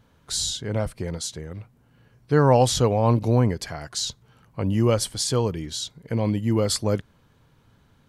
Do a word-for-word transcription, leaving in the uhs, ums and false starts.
in Afghanistan, there are also ongoing attacks on U S facilities and on the U S-led